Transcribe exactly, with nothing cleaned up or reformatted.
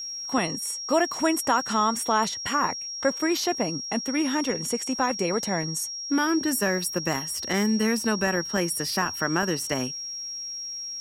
Quince. Go to quince.com slash pack for free shipping and three sixty-five day returns. Mom deserves the best, and there's no better place to shop for Mother's Day